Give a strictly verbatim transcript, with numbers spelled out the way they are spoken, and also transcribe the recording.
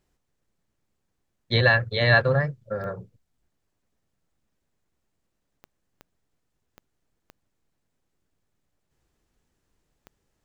Vậy là vậy là tôi thấy ờ,